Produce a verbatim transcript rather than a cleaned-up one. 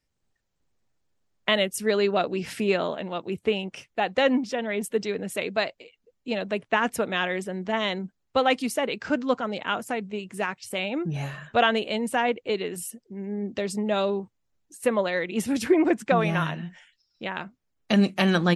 And it's really what we feel and what we think that then generates the do and the say. But, you know, like that's what matters. And then, but like you said, it could look on the outside the exact same. Yeah. But on the inside, it is, there's no similarities between what's going yeah. on. Yeah. And, and like